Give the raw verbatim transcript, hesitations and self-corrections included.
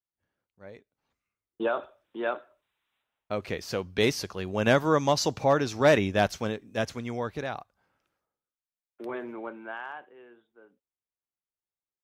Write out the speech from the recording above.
right? Yep, yep. Okay, so basically, whenever a muscle part is ready, that's when it, that's when you work it out. When when that is the